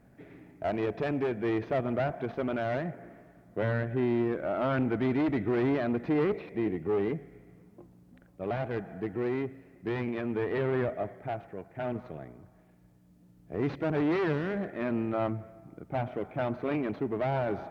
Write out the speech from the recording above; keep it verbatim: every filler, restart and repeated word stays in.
And he attended the Southern Baptist Seminary, where he earned the B D degree and the T H D degree, the latter degree being in the area of pastoral counseling. He spent a year in um, pastoral counseling and supervised